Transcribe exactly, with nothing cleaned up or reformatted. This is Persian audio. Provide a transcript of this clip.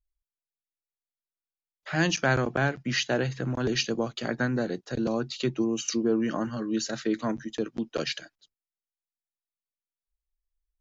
پنج برابر بیشتر احتمال اشتباه کردن در اطلاعاتی که درست روبروی آنها روی صفحهی کامپیوتر بود داشتند.